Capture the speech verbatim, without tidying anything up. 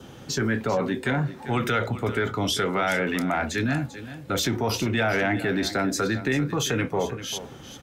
C'è metodica, oltre a poter conservare l'immagine, la si può studiare anche a distanza di tempo, se ne può